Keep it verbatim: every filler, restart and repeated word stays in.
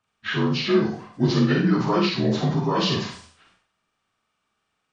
Insurance too, with a Name Your Price tool from Progressive.